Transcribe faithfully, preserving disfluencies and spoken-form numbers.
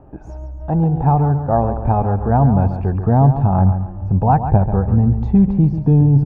onion powder, garlic powder, ground mustard, ground thyme, some black pepper, and then two teaspoons